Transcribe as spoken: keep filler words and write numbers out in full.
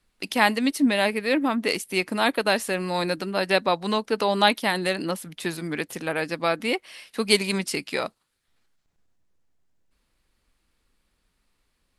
Kendim için merak ediyorum, hem de işte yakın arkadaşlarımla oynadığımda acaba bu noktada onlar kendileri nasıl bir çözüm üretirler acaba diye çok ilgimi çekiyor.